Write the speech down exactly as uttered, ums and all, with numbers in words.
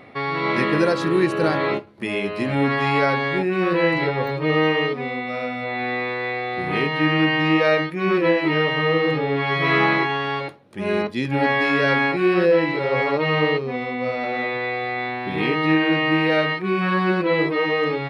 देख जरा शुरू इस तरह, भेजरू दी अग यहोवा, भेजरू दी अग यहोवा, भेजरू दी अग यहोवा, भेजरू दी अग यहोवा।